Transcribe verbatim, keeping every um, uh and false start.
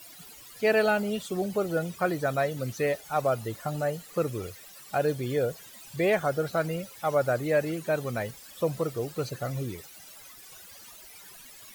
केरेलानि सुबुंफोरजों फालिजानाय मोनसे आबाद दैखांनाय फोरबो आरो बेयो बे हादोरसानि आबादारियारि गारबोनाय समफोरखौ गोसोखांहोयो।